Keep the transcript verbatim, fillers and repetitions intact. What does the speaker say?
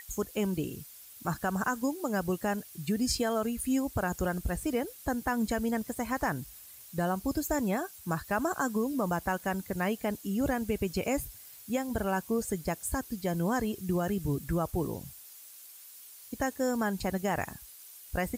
Mahfud M D. Mahkamah Agung mengabulkan judicial review peraturan Presiden tentang jaminan kesehatan. Dalam putusannya, Mahkamah Agung membatalkan kenaikan iuran B P J S yang berlaku sejak satu Januari dua ribu dua puluh. Kita ke mancanegara. Presiden